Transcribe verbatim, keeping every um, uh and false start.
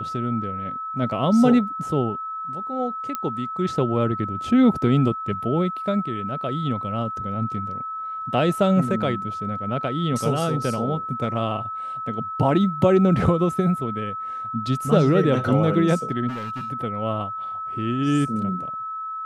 してるんだよね。なんかあんまり、そそう、僕も結構びっくりした覚えあるけど、中国とインドって貿易関係で仲いいのかなとか、なんて言うんだろう。第う。三世界とうん。してなんか仲いいのかそうなみたいな思っそうそてたら、なんかバリバリの領土戦争で、う。実マジでは裏ではぶん殴仲悪いんですよ。り合ってるみたいに聞いてたのは、へーってなっうん。た。